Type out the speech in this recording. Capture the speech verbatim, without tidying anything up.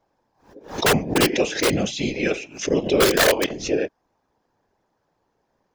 Completos genocidios fruto de la obediencia de